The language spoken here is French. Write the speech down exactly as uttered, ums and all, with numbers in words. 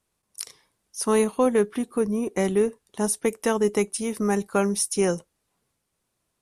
Son héros le plus connu est le l'inspecteur détective Malcolm Steele.